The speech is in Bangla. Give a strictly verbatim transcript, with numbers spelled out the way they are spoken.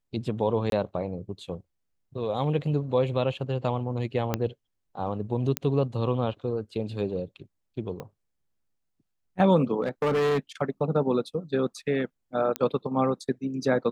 এই যে বড় হয়ে আর পাই নাই, বুঝছো? তো আমরা কিন্তু বয়স বাড়ার সাথে সাথে আমার মনে হয় কি আমাদের আহ, মানে বন্ধুত্ব গুলোর ধরন আসলে চেঞ্জ হয়ে যায় আর কি। কি বলো? হ্যাঁ বন্ধু, একেবারে সঠিক কথাটা বলেছো যে হচ্ছে আহ, যত তোমার হচ্ছে দিন যায়